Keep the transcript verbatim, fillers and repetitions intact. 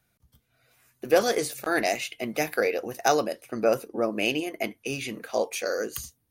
The villa is furnished and decorated with elements from both Romanian and Asian cultures.